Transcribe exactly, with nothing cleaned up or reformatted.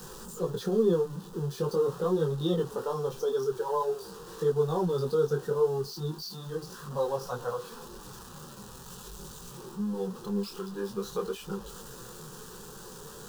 А почему мне что-то в мне в деле, пока что я закрывал трибунал, но зато я закрывал сию балласа, короче. Ну, потому что здесь достаточно